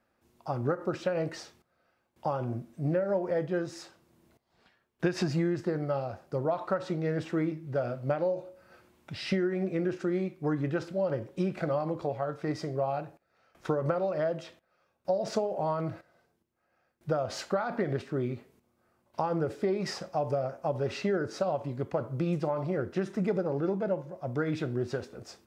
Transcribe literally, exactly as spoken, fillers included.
on ripper shanks, on narrow edges. This is used in uh, the rock crushing industry, the metal shearing industry, where you just want an economical hard-facing rod for a metal edge. Also on the scrap industry, on the face of the, of the shear itself, you could put beads on here just to give it a little bit of abrasion resistance.